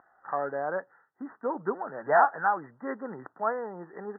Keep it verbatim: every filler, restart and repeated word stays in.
hard at it. He's still doing it. Yeah. And now he's gigging, he's playing, he's, and he's